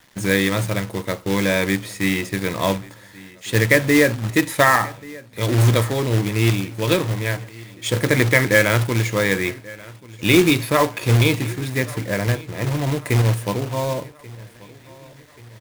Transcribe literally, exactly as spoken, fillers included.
زي مثلا كوكاكولا، بيبسي، سيفن اب. الشركات ديت بتدفع، وفودافون وجنيل وغيرهم، يعني الشركات اللي بتعمل اعلانات كل شويه دي، ليه بيدفعوا كميه الفلوس ديت في الاعلانات مع ان هم ممكن يوفروها